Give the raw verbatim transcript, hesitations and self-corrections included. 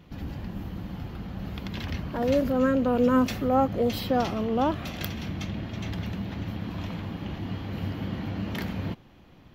ayaan samayn doonaa vlog insha Allah.